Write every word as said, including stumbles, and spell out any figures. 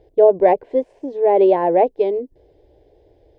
Your breakfast is ready, I reckon."